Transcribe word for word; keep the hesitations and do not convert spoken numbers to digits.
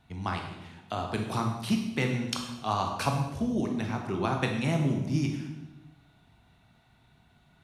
ใหม่เป็นความคิดเป็นคำพูดนะครับหรือว่าเป็นแง่มุมที่